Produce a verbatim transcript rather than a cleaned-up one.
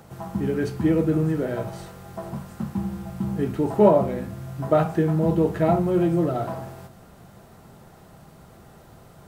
il respiro dell'universo e il tuo cuore batte in modo calmo e regolare.